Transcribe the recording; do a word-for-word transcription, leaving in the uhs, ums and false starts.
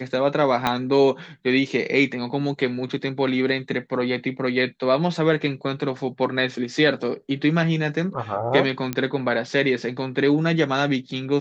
estaba trabajando, yo dije, hey, tengo como que mucho tiempo libre entre proyecto y proyecto, vamos a ver qué encuentro fu- por Netflix, ¿cierto? Y tú imagínate que me Ajá. encontré con varias series, encontré una llamada Vikingos